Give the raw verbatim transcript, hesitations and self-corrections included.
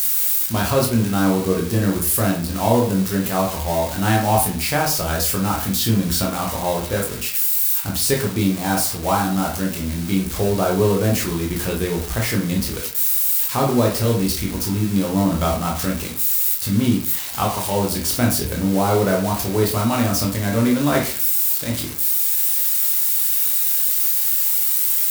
my husband and I will go to dinner with friends, and all of them drink alcohol, and I am often chastised for not consuming some alcoholic beverage. I'm sick of being asked why I'm not drinking and being told I will eventually because they will pressure me into it. How do I tell these people to leave me alone about not drinking? To me, alcohol is expensive, and why would I want to waste my money on something I don't even like? Thank you.